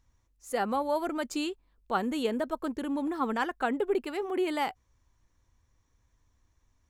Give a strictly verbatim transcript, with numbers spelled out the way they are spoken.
செம ஓவர் மச்சி. பந்து எந்த பக்கம் திரும்பும்னு அவனால கண்டுபிடிக்கவே முடியல.